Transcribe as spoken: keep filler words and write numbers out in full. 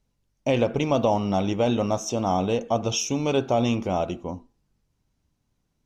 È la prima donna a livello nazionale ad assumere tale incarico.